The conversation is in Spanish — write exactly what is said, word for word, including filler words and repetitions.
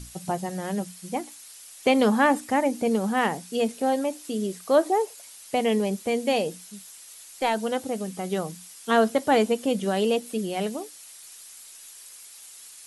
No pasa nada, no, ya. Te enojas, Karen, te enojas. Y es que vos me exigís cosas, pero no entendés. Te hago una pregunta yo. ¿A vos te parece que yo ahí le exigí algo?